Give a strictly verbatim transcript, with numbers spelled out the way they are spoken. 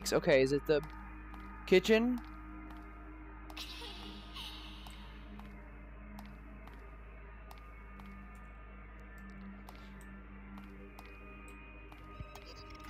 Okay, is it the kitchen?